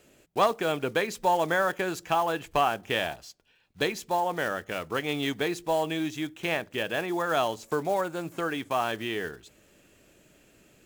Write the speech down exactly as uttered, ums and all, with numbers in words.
Welcome to Baseball America's College Podcast. Baseball America, bringing you baseball news you can't get anywhere else for more than thirty-five years.